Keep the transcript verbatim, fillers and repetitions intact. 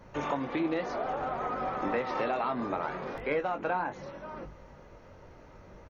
Sus confines desde la Alhambra. Queda atrás